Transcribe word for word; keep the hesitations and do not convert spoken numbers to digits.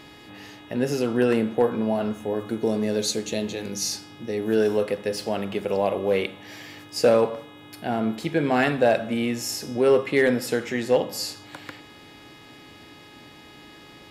And this is a really important one for Google and the other search engines. They really look at this one and give it a lot of weight. So um, keep in mind that these will appear in the search results.